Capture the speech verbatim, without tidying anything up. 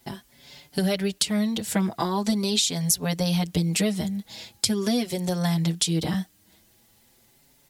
who had returned from all the nations where they had been driven to live in the land of Judah.